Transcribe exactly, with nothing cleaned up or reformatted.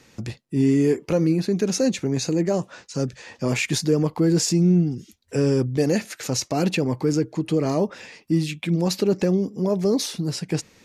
E pra mim isso é interessante, pra mim isso é legal, sabe? Eu acho que isso daí é uma coisa assim uh, benéfica, faz parte, é uma coisa cultural e que mostra até um, um avanço nessa questão.